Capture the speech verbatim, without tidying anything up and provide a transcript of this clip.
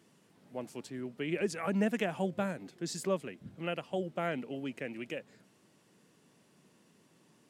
wonderful to all be. I never get a whole band. This is lovely. I haven't had a whole band all weekend. We get